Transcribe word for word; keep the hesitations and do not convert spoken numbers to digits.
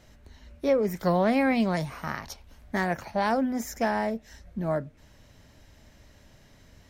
It was glaringly hot, not a cloud in the sky, nor